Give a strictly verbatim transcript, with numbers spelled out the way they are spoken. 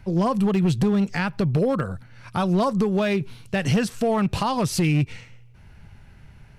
loved what he was doing at the border. I loved the way that his foreign policy